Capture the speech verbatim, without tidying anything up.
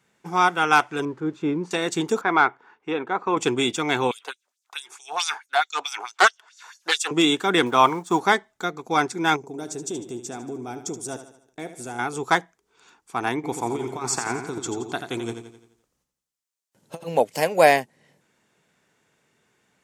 Hoa Đà Lạt lần thứ chín sẽ chính thức khai mạc. Hiện các khâu chuẩn bị cho ngày hội thành phố hoa đã cơ bản hoàn tất. Để chuẩn bị các điểm đón du khách, các cơ quan chức năng cũng đã chấn chỉnh tình trạng buôn bán chụp giật, ép giá du khách. Phản ánh của phóng viên Quang Sáng thường trú tại Tây Nguyên. Hơn một tháng qua,